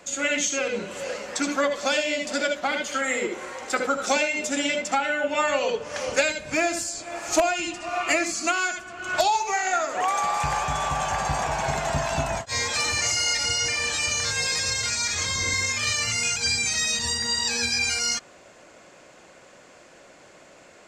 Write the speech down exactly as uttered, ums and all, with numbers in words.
To proclaim to the country, to proclaim to the entire world that this fight is not over!